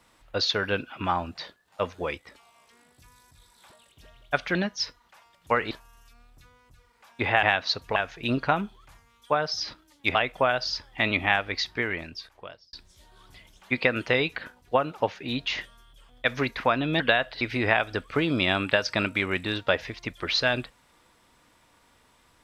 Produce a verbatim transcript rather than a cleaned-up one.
a certain amount of weight. After needs, or you have supply of income quests, you have quests, and you have experience quests. You can take one of each every twenty minutes. That if you have the premium, that's going to be reduced by fifty percent.